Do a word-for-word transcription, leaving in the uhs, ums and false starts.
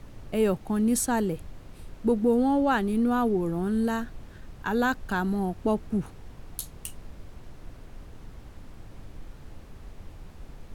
ẹyọ kan nísàlẹ̀. Gbogbo wọn wà nínú àwòrán ńlá alákàámọ́ pọ́pù.